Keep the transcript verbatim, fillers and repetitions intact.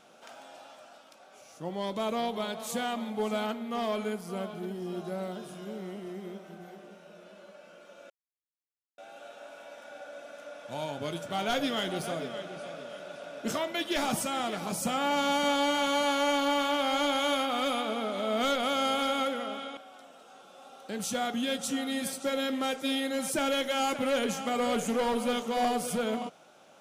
شما برا بچم بلند ناله زدید آه باریک بلدی من دو سالی میخوام بگی حسن حسن امشب یکی نیست بره مدینه سر قبرش براش روز قاسم